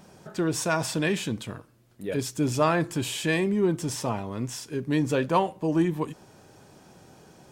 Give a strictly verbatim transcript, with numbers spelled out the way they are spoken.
Character assassination term. Yes. It's designed to shame you into silence. It means I don't believe what you